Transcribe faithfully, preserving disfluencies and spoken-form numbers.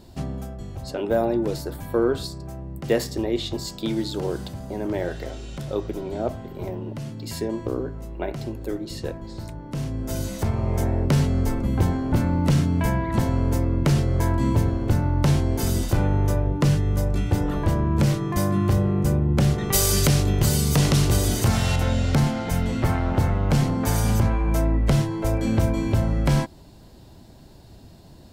Sun Valley was the first destination ski resort in America, opening up in December nineteen thirty-six.